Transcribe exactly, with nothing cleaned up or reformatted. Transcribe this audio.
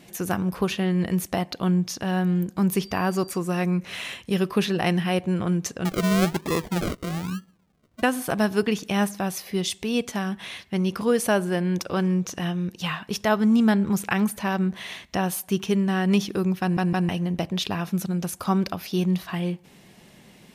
zusammen kuscheln ins Bett und ähm, und sich da sozusagen ihre Kuscheleinheiten und und Bedürfnisse nehmen. Das ist aber wirklich erst was für später, wenn die größer sind. Und ähm, ja, ich glaube, niemand muss Angst haben, dass die Kinder nicht irgendwann an eigenen Betten schlafen, sondern das kommt auf jeden Fall.